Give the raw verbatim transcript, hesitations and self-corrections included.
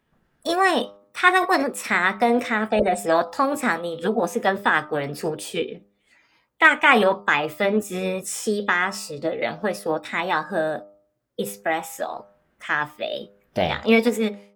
因为他在问茶跟咖啡的时候，通常你如果是跟法国人出去，大概有百分之七八十的人会说他要喝 espresso 咖啡，对啊，因为就是